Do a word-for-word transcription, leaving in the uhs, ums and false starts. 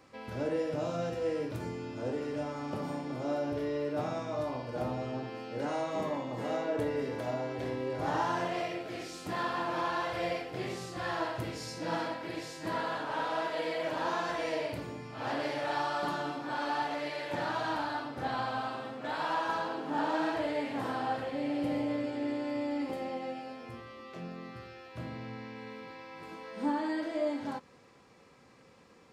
Hare Hare, Hare Ram, Hare Ram, Ram Ram, Hare Hare, Hare Krishna, Hare Krishna, Krishna Krishna, Hare Hare, Hare Ram, Hare Ram, Ram Ram, Hare Hare. Hare Hare.